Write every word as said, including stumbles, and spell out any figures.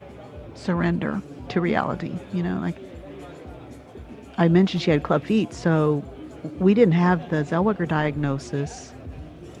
surrender to reality. You know, like I mentioned, she had club feet, so we didn't have the Zellweger diagnosis